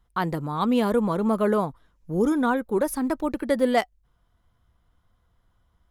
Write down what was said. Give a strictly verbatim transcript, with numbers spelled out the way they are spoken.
அந்த மாமியாரும் மருமகளும் ஒரு நாள் கூட சண்டை போட்டுக்கிட்டது இல்ல.